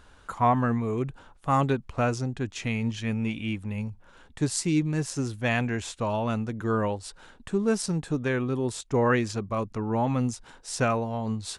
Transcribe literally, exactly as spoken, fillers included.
calmer mood, found it pleasant to change in the evening, to see Missus van der Staal and the girls, to listen to their little stories about the Romans, Selons,